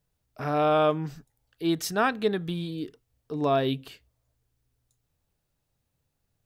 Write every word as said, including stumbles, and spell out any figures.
Um, it's not going to be like